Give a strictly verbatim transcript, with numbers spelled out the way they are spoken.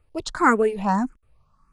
Which car will you have?